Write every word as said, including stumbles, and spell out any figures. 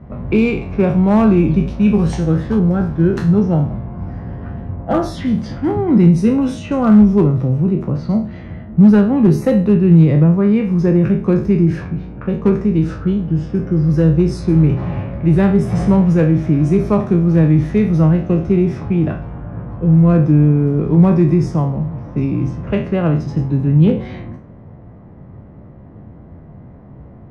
Et clairement, l'équilibre se refait au mois de novembre. Ensuite, hmm, des émotions à nouveau, même pour vous les poissons. Nous avons le sept de denier. Eh bien, voyez, vous allez récolter les fruits. Récolter les fruits de ce que vous avez semé. Les investissements que vous avez faits, les efforts que vous avez faits, vous en récoltez les fruits là, au mois de, au mois de décembre. C'est très clair avec ce sept de denier.